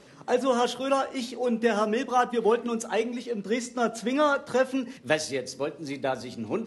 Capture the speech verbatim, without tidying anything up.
Also, Herr Schröder, ich und der Herr Milbrat, wir wollten uns eigentlich im Dresdner Zwinger treffen. Was jetzt? Wollten Sie da sich einen Hund